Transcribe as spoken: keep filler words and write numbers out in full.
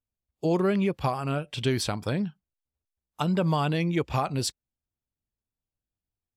ordering your partner to do something, undermining your partner's